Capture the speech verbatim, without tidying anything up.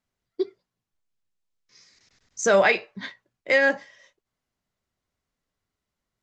So I, uh,